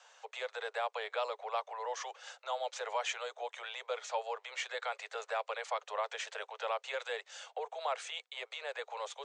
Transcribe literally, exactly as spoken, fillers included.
O pierdere de apă egală cu lacul Roșu ne-am observat și noi cu ochiul liber sau vorbim și de cantități de apă nefacturate și trecute la pierderi. Oricum ar fi, e bine de cunoscut